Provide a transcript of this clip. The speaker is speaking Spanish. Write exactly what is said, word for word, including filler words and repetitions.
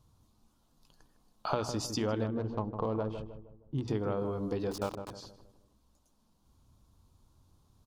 Asistió al Emerson College y se graduó en Bellas Artes.